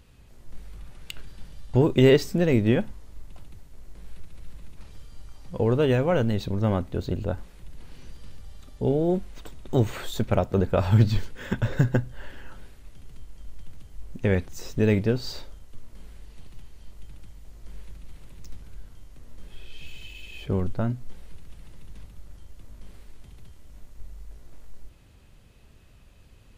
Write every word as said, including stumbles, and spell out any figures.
Bu ilerisi nereye gidiyor? Orada yer var ya, neyse buradan atlıyoruz illa. Of, of süper atladık abicim. Evet, nereye gidiyoruz? Şuradan.